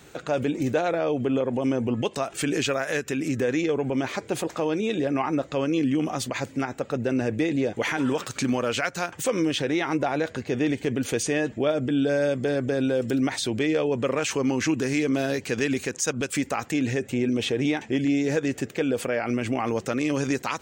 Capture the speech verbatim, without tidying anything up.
بالإدارة وربما بالبطء في الإجراءات الإدارية وربما حتى في القوانين، لأنه عندنا قوانين اليوم أصبحت نعتقد أنها بالية وحان الوقت لمراجعتها. فما مشاريع عندها علاقة كذلك بالفساد وبالمحسوبية وبالرشوة موجودة، هي ما كذلك تسبب في تعطيل هذه المشاريع اللي هذه تتكلف راي على المجموعة الوطنية، وهذه